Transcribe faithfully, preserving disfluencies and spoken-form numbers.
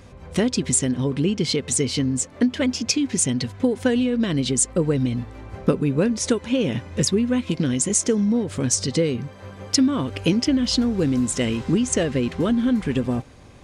thirty percent hold leadership positions, and twenty-two percent of portfolio managers are women. But we won't stop here, as we recognise there's still more for us to do. To mark International Women's Day, we surveyed one hundred of our